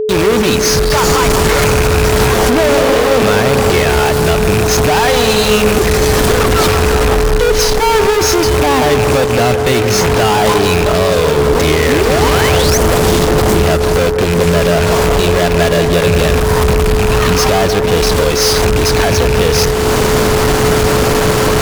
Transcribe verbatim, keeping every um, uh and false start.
movies. Oh my god, nothing's dying. It's five versus five, but nothing's dying. Oh dear. We have broken the meta. We ran meta yet again. These guys are pissed, boys. These guys are pissed.